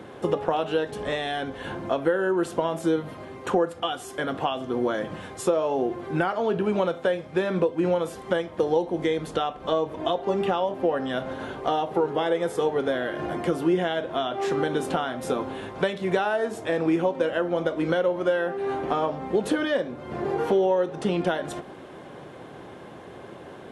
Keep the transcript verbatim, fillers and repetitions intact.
of the project and a very responsive towards us in a positive way. So not only do we want to thank them, but we want to thank the local GameStop of Upland, California uh, for inviting us over there, because we had a tremendous time. So thank you guys, and we hope that everyone that we met over there um, will tune in for the Teen Titans.